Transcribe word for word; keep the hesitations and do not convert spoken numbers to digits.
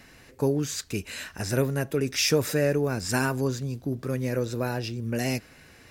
kousky a zrovna tolik šoférů a závozníků pro ně rozváží mléko.